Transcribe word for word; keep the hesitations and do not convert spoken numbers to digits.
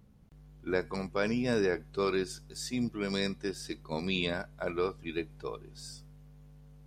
La compañía de actores simplemente se comía a los directores.